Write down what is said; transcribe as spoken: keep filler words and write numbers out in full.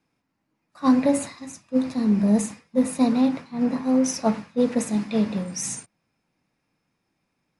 Congress has two chambers: the Senate and the House of Representatives.